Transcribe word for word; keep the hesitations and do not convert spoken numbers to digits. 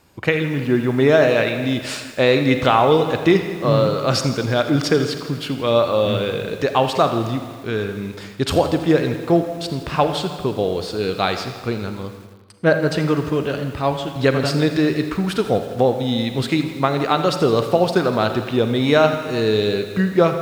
lokalmiljø, jo mere er jeg egentlig, er jeg egentlig draget af det, og, mm. og sådan den her øltælskultur og mm. øh, det afslappede liv. Øh, jeg tror, det bliver en god sådan, pause på vores øh, rejse på en eller anden måde. Hvad, hvad tænker du på der? En pause? Jamen sådan et, et pusterum, hvor vi måske mange af de andre steder forestiller mig, at det bliver mere øh, byer,